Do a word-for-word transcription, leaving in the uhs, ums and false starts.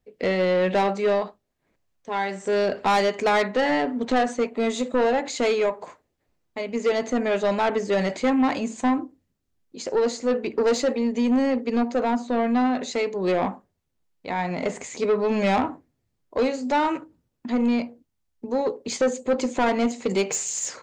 e, radyo tarzı aletlerde bu tarz teknolojik olarak şey yok. Hani biz yönetemiyoruz, onlar bizi yönetiyor ama insan işte ulaşılabi- ulaşabildiğini bir noktadan sonra şey buluyor. Yani eskisi gibi bulmuyor. O yüzden hani bu işte Spotify, Netflix,